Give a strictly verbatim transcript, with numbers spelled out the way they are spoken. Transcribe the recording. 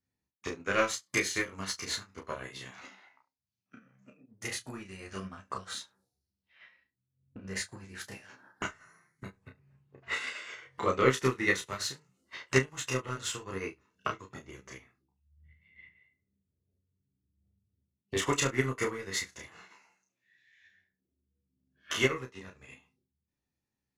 Tendrás que ser más que santo para ella. Descuide, don Marcos. Descuide usted. Cuando estos días pasen, tenemos que hablar sobre algo pendiente. Escucha bien lo que voy a decirte. Quiero retirarme.